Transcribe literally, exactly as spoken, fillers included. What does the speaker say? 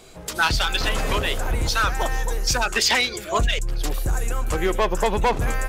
Nah, Sam, this ain't funny. Sam, Sam, this ain't funny. Have you above, above, above?